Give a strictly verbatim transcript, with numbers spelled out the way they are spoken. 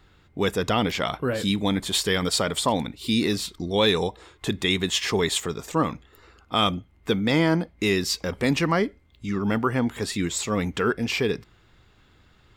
with Adonijah. Right. He wanted to stay on the side of Solomon. He is loyal to David's choice for the throne. Um, the man is a Benjamite. You remember him because he was throwing dirt and shit at